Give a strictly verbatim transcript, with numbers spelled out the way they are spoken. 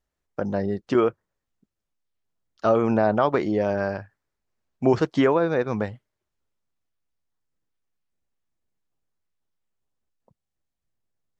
Phần này chưa. Ừ, là nó bị ờ, mua suất chiếu ấy vậy mà mày.